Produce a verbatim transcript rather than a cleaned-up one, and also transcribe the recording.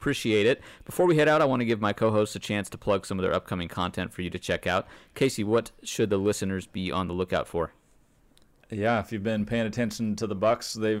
Appreciate it. Before we head out, I want to give my co-hosts a chance to plug some of their upcoming content for you to check out. Casey, what should the listeners be on the lookout for? Yeah, if you've been paying attention to the Bucks, they've